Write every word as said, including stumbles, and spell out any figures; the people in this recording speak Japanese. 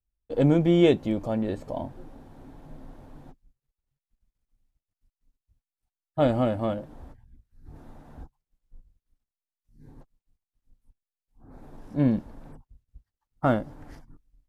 エムビーエー っていう感じですか？はいはいはい。うん。はい。